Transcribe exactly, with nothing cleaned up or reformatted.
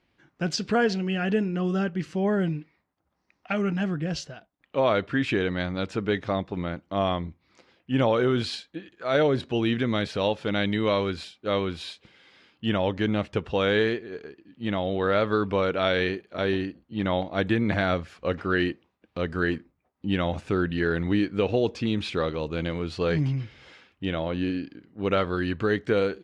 That's surprising to me. I didn't know that before, and I would have never guessed that. Oh, I appreciate it, man. That's a big compliment. Um, you know, it was, I always believed in myself, and I knew I was, I was, you know, good enough to play, you know, wherever, but I, I, you know, I didn't have a great, a great, you know, third year, and we, the whole team struggled, and it was like, mm-hmm. you know, you, whatever, you break the,